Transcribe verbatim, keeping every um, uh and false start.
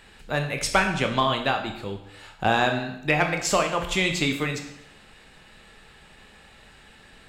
and expand your mind. That'd be cool. Um, they have an exciting opportunity for an